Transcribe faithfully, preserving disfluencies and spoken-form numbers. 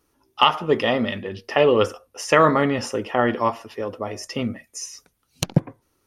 After the game ended, Taylor was ceremoniously carried off the field by his teammates.